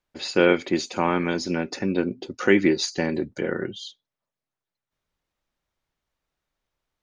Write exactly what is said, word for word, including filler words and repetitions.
served his time as an attendant to previous standard-bearers.